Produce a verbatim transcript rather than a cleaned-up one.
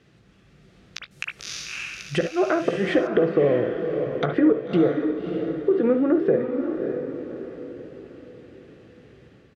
Gya no ahwehwɛ dɔsɔɔ. Afei deɛ, wotumi hunu sɛ